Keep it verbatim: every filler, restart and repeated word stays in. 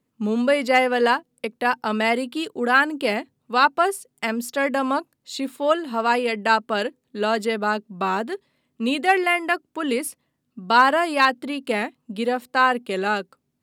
मुम्बई जाय वला एकटा अमेरिकी उड़ानकेँ वापस एम्स्टर्डमक शिफोल हवाई अड्डा पर लऽ जयबाक बाद नीदरलैंडक पुलिस बारह यात्रीकेँ गिरफ्तार कयलक।